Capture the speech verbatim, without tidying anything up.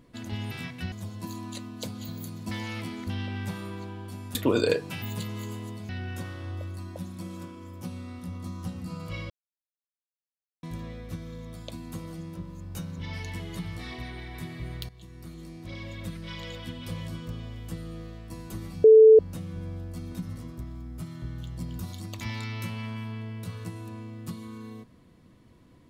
with it.